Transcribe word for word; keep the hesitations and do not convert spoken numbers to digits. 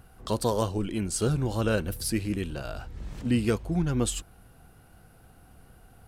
قطعه الإنسان على نفسه لله ليكون مسؤولا